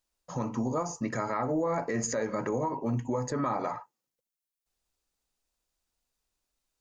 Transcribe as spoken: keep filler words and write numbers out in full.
Honduras, Nicaragua, El Salvador und Guatemala.